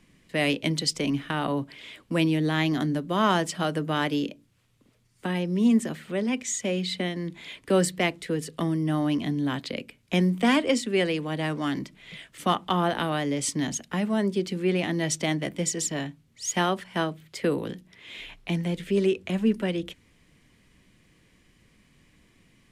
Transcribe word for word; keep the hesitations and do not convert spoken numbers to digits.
Very interesting how when you're lying on the balls, how the body, by means of relaxation, goes back to its own knowing and logic. And that is really what I want for all our listeners. I want you to really understand that this is a self-help tool and that really everybody can